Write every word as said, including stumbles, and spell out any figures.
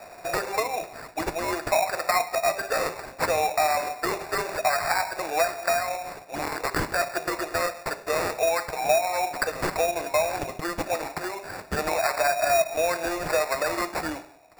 good move, which we were talking about the other day. So um, those things are happening right now. We expect to do the dirt today or tomorrow because the goal is known with three twenty-two. You know, I got uh, more news uh, related to